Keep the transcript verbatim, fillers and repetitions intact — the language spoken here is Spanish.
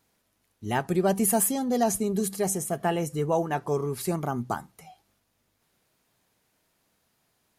La privatización de las industrias estatales llevó a una corrupción rampante.